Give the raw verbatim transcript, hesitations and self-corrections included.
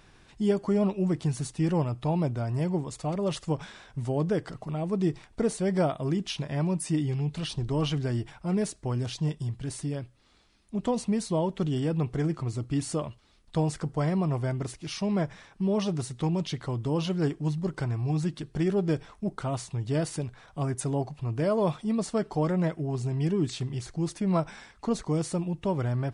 Iako je on uvek insistirao na tome da njegovo stvaralaštvo vode, kako navodi, pre svega lične emocije i unutrašnji doživljaji, a ne spoljašnje impresije. U tom smislu autor je jednom prilikom zapisao: tonska poema Novembarske šume može da se tumači kao doživljaj uzburkane muzike prirode u kasnu jesen, ali celokupno delo ima svoje korene u uznemirujućim iskustvima kroz koje sam u to vreme